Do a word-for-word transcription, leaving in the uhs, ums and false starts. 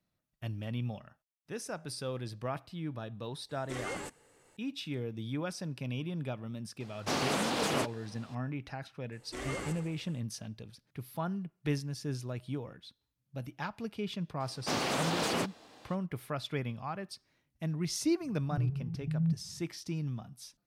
and many more. This episode is brought to you by Boast dot A I. Each year, the U S and Canadian governments give out billions of dollars in R and D tax credits and innovation incentives to fund businesses like yours. But the application process is cumbersome, prone to frustrating audits, and receiving the money can take up to sixteen months.